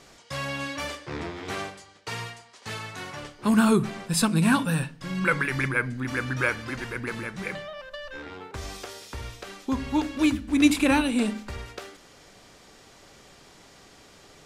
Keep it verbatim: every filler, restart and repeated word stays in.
Oh no, there's something out there. We, we, we need to get out of here.